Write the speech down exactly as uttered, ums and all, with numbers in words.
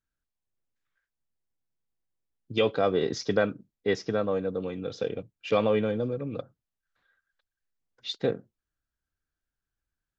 Yok abi, eskiden eskiden oynadığım oyunları sayıyorum. Şu an oyun oynamıyorum da. İşte